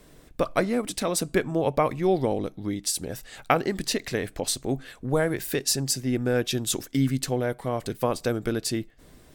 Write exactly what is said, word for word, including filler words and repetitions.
But are you able to tell us a bit more about your role at Reed Smith, and in particular, if possible, where it fits into the emerging sort of eVTOL aircraft, advanced air mobility?